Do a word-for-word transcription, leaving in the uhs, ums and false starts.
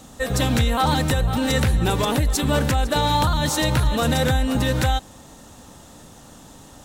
चमिहा जत्ने नवाहिच बरपदाश मनरंजता